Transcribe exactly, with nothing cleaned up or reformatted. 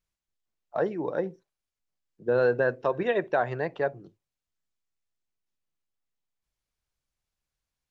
ايوه ايوه، ده ده الطبيعي بتاع هناك يا ابني.